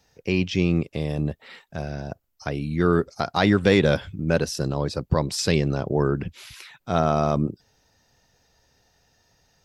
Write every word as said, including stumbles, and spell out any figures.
aging and uh, Ayur, Ayurveda medicine. I always have problems saying that word. Um,